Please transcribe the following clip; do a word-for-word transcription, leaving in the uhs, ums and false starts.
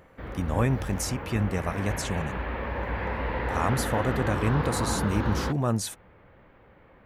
die neuen Prinzipien der Variationen. Brahms forderte darin, dass es neben Schumanns